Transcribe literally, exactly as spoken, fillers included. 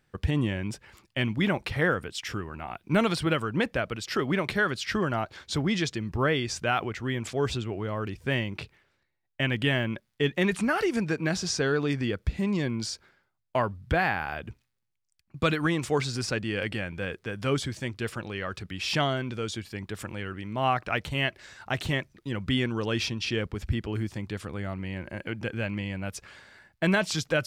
opinions, and we don't care if it's true or not. None of us would ever admit that, but it's true. We don't care if it's true or not, so we just embrace that which reinforces what we already think. And again, it, and it's not even that necessarily the opinions are bad, but it reinforces this idea, again, that that those who think differently are to be shunned, those who think differently are to be mocked. I can't, I can't, you know, be in relationship with people who think differently on me and, uh, than me, and that's, and that's just that's